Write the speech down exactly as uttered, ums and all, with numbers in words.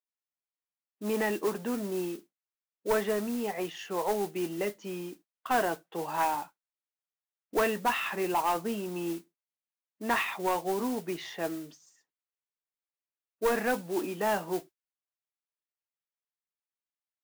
من الأردن وجميع الشعوب التي قرضتها والبحر العظيم نحو غروب الشمس. والرب إلهك